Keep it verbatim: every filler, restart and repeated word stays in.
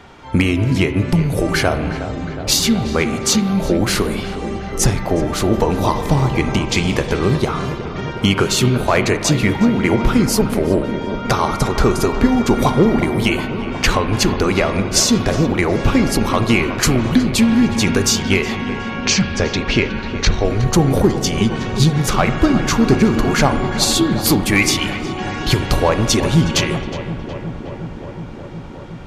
绵延东湖山，秀美金湖水。在古蜀文化发源地之一的德阳，一个胸怀着基于物流配送服务，打造特色标准化物流业，成就德阳现代物流配送行业主力军愿景的企业，正在这片重装汇集、英才辈出的热土上迅速崛起，用团结的意志